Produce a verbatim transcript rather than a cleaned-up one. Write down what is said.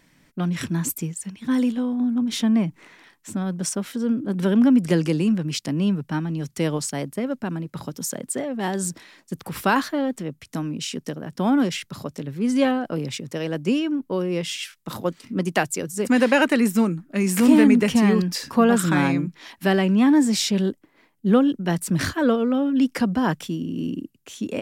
לא נכנסתי, זה נראה לי לא, לא משנה. זאת אומרת, בסוף זה, הדברים גם מתגלגלים ומשתנים, ופעם אני יותר עושה את זה, ופעם אני פחות עושה את זה, ואז זו תקופה אחרת, ופתאום יש יותר תיאטרון, או יש פחות טלוויזיה, או יש יותר ילדים, או יש פחות מדיטציות. זה... את מדברת על איזון, על איזון כן, ומידתיות כן, כל בחיים. הזמן. ועל העניין הזה של לא, בעצמך לא, לא להיקבע, כי, כי